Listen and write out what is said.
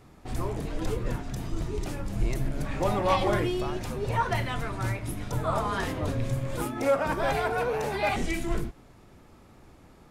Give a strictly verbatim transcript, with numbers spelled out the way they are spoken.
Going the wrong way. You know that never works. Come on.